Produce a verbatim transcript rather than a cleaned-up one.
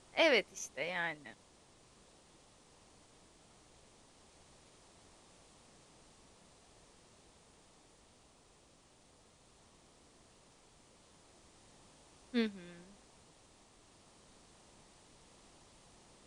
Evet işte yani. Hı hı.